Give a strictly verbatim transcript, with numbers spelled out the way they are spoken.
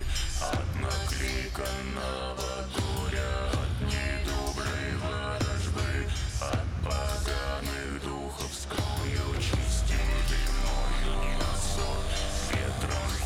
От накликанного горя, от недоброй ворожбы, от поганых духов скрою, чистили мою сон ветром.